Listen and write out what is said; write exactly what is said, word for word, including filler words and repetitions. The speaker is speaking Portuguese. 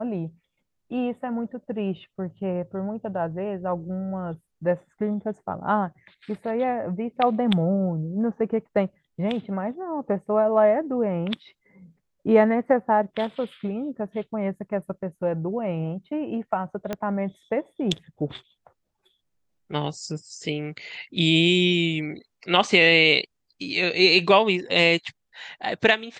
ali. E isso é muito triste, porque por muitas das vezes algumas dessas clínicas falam, ah, isso aí é vício ao demônio, não sei o que que tem. Gente, mas não, a pessoa ela é doente e é necessário que essas clínicas reconheçam que essa pessoa é doente e faça tratamento específico. Nossa, sim. E, nossa, é, é, é igual isso. É, tipo, é, para mim